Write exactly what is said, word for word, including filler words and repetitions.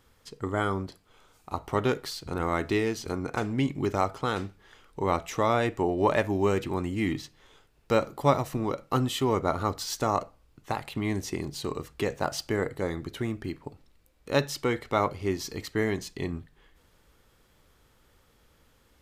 around our products and our ideas, and, and meet with our clan or our tribe or whatever word you want to use. But quite often we're unsure about how to start that community and sort of get that spirit going between people. Ed spoke about his experience in